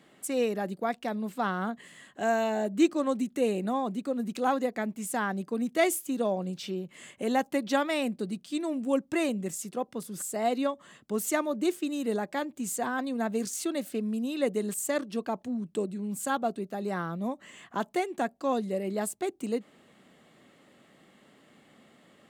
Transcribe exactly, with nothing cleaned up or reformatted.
Sera di qualche anno fa, eh, dicono di te, no? Dicono di Claudia Cantisani, con i testi ironici e l'atteggiamento di chi non vuol prendersi troppo sul serio, possiamo definire la Cantisani una versione femminile del Sergio Caputo di Un sabato italiano, attenta a cogliere gli aspetti leggeri